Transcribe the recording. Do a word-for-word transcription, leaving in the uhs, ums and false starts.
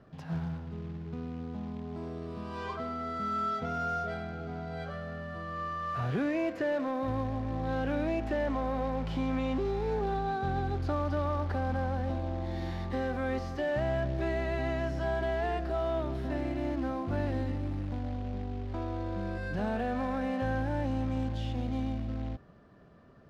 歩いても歩いても君には届かない Every step is an echo fading away 誰もいない道に